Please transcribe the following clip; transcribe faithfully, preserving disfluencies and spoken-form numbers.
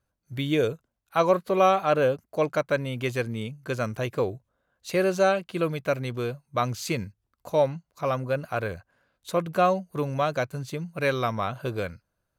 बियो आगरतला आरो कलकातानि गेजेरनि गोजानथाइखौ से रोजा किल'मिटारनिबो बांसिन खम खालामगोन आरो चटगांव रुंमा गाथोनसिम रेल लामा होगोन।